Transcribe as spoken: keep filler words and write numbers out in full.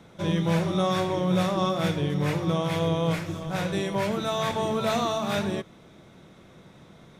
علي مولا مولا علي مولا علي مولا مولا علي